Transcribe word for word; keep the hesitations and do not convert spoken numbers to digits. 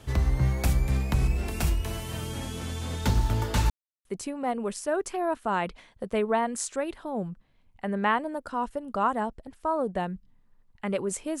The two men were so terrified that they ran straight home, and the man in the coffin got up and followed them, and it was his